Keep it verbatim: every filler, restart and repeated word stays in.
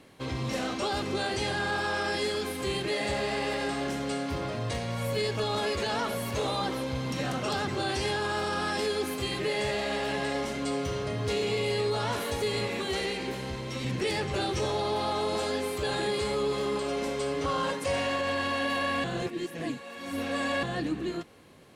Я поклоняюсь Тебе, Святой Господь, я поклоняюсь Тебе, милостивый, и пред Тобой стою, Отец, я люблю.